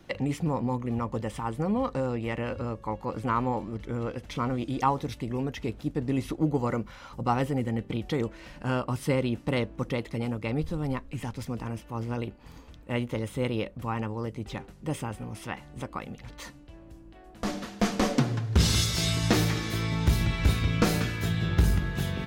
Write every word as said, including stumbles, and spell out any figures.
Nismo mogli mnogo da saznamo, jer koliko znamo, članovi i autorske i glumačke ekipe bili su ugovorom obavezani da ne pričaju o seriji pre početka njenog emitovanja i zato smo danas pozvali reditelja serije Bojana Vuletića da saznamo sve za koji minut.